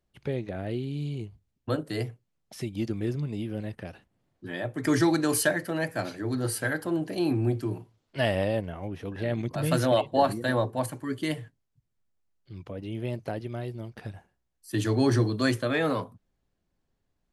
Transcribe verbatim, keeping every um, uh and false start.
de pegar e Manter. seguir do mesmo nível, né, cara? É, porque o jogo deu certo, né, cara? O jogo deu certo, não tem muito. É, não, o jogo já é muito Vai bem fazer uma escrito ali, aposta aí, né? uma aposta por quê? Não pode inventar demais, não, cara. Você jogou o jogo dois também ou não?